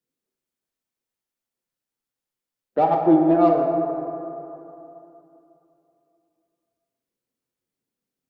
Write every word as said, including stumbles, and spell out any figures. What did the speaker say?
God, we know